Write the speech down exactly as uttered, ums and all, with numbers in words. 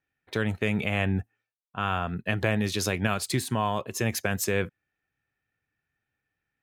or anything. And um, and Ben is just like, no, it's too small. It's inexpensive.